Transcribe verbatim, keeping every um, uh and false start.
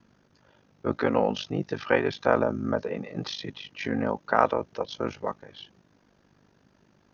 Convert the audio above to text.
We kunnen ons niet tevreden stellen met een institutioneel kader dat zo zwak is.